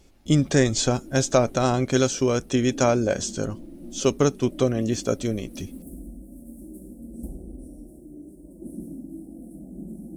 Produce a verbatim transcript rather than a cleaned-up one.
Intensa è stata anche la sua attività all'estero, soprattutto negli Stati Uniti.